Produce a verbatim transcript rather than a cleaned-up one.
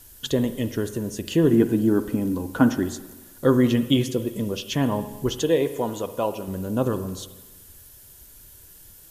standing interest in the security of the European Low Countries, a region east of the English Channel, which today forms up Belgium and the Netherlands.